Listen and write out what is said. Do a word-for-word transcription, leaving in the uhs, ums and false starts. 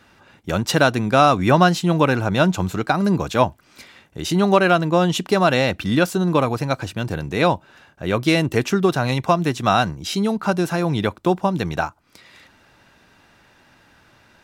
연체라든가 위험한 신용거래를 하면 점수를 깎는 거죠. 신용거래라는 건 쉽게 말해 빌려 쓰는 거라고 생각하시면 되는데요. 여기엔 대출도 당연히 포함되지만 신용카드 사용 이력도 포함됩니다.